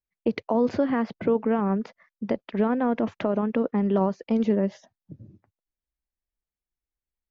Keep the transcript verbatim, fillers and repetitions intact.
It also has programs that run out of Toronto and Los Angeles.